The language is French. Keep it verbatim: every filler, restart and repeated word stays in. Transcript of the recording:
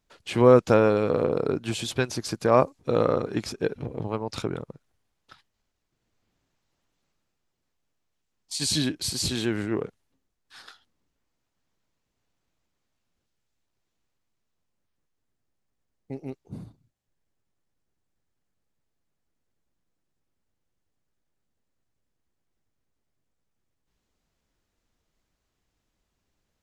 Tu vois, t'as euh, du suspense, et cetera. Euh, ex- euh, vraiment très bien. Si, si, j'ai- si, si, j'ai vu, ouais. Mm, mm.